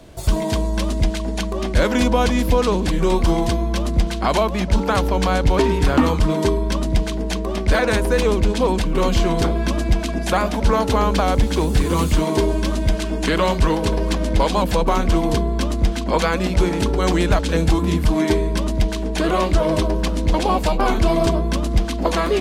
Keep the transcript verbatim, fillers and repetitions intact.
Everybody follow, you don't go. I will be put down for my body, I don't blow. Tell them say you do more, you don't show. Sanku block one babito, they don't show. They don't bro, come on for bando. Organic way, when we lap then go give way. They don't bro, come on for bando. Organic